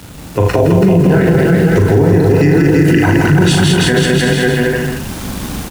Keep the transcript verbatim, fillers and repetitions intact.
The following night, the boy appeared at the Alchemist's.